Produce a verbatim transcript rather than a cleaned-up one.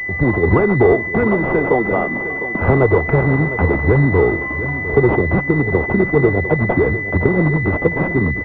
Poudre Rainbow, deux mille cinq cents grammes. Ramadan Karim avec Rainbow. Promotion disponible dans tous les points de vente habituels et dans la limite de stock disponible.